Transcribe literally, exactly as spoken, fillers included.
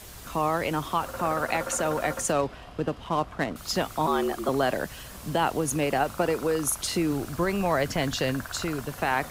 car in a hot car, X O X O, with a paw print on the letter. That was made up, but it was to bring more attention to the fact